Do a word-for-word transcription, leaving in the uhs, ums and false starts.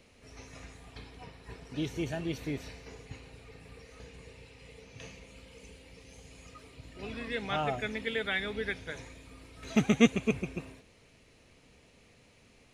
Distis and distis. बोल दीजिए market करने के लिए राइनो भी रखता है।